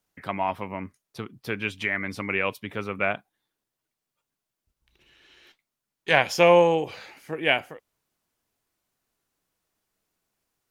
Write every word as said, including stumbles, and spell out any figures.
come off of him to, to just jam in somebody else because of that. Yeah. So for, yeah, for,